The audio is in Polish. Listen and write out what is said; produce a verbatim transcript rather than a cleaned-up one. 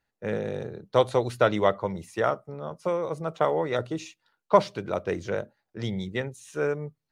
to, co ustaliła komisja, no, co oznaczało jakieś koszty dla tejże linii, więc